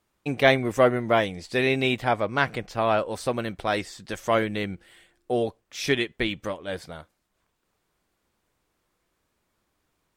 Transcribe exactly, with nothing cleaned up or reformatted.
game with Roman Reigns? Do they need to have a McIntyre or someone in place to dethrone him, or should it be Brock Lesnar?